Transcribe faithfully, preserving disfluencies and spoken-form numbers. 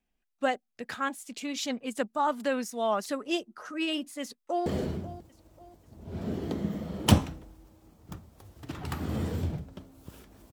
but the Constitution is above those laws. So it creates this old, old, this old